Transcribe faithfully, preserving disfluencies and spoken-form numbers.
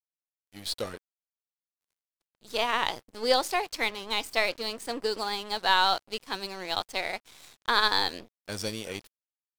you start? Yeah, the wheels start turning. I start doing some Googling about becoming a realtor. Um, As any age